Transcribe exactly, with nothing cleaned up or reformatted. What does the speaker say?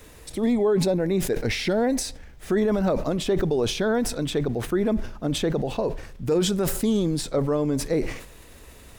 Three words underneath it: assurance, freedom, and hope. Unshakable assurance, unshakable freedom, unshakable hope. Those are the themes of Romans eight.